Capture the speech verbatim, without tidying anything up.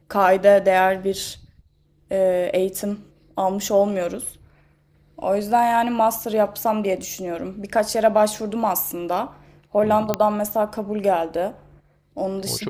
kaide değer bir e, eğitim almış olmuyoruz. O yüzden yani master yapsam diye düşünüyorum. Birkaç yere başvurdum aslında. Hı hı. Hollanda'dan mesela kabul geldi. Onun O çok